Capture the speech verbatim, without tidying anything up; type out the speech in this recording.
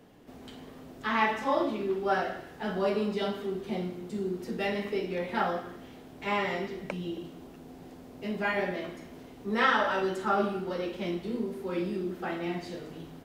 I have told you what avoiding junk food can do to benefit your health and the environment. Now I will tell you what it can do for you financially.